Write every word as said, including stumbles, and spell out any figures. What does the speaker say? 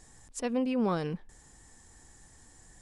seventy-one,